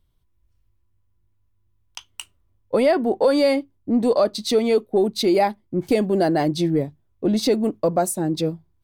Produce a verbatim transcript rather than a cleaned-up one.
Onye bụ onye ndu ọchịchị onye kwuo uche ya nke mbụ na Naịjirịa? Olusegun Obasanjo.